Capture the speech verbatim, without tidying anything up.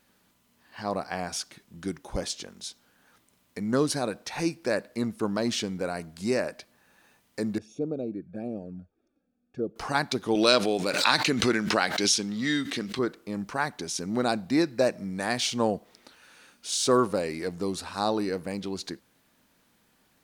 how to ask good questions and knows how to take that information that I get and disseminate it down to a practical level that I can put in practice and you can put in practice. And when I did that national survey of those highly evangelistic